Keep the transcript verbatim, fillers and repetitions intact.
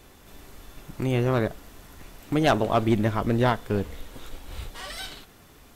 นี่ใช่ไหมเนี่ยไม่อยากลงอาบินนะครับมันยากเกิน